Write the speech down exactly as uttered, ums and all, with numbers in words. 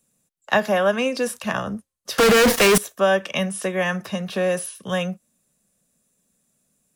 Okay, let me just count. Twitter, Facebook, Instagram, Pinterest, LinkedIn.